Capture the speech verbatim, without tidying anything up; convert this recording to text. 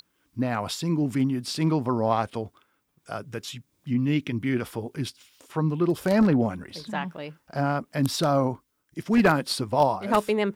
now, a single vineyard, single varietal uh, that's unique and beautiful is from the little family wineries. Exactly. Uh, and so if we don't survive... You're helping them